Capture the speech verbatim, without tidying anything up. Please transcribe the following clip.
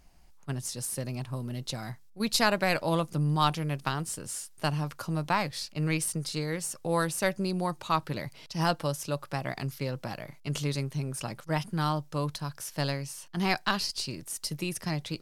when it's just sitting at home in a jar. We chat about all of the modern advances that have come about in recent years, or certainly more popular, to help us look better and feel better, including things like retinol, Botox, fillers, and how attitudes to these kind of treatments